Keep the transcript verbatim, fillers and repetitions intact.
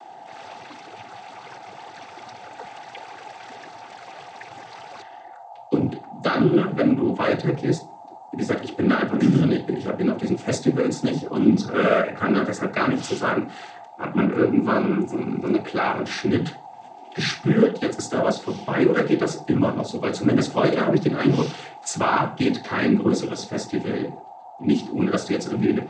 Und dann, wenn du weitergehst, wie gesagt, ich bin da einfach nicht drin, ich bin, ich bin auf diesen Festivals nicht und äh, kann da deshalb gar nichts zu sagen, hat man irgendwann so, so einen klaren Schnitt gespürt, jetzt ist da was vorbei oder geht das immer noch so? Weil zumindest heute habe ich den Eindruck, zwar geht kein größeres Festival nicht, ohne dass du jetzt irgendwie eine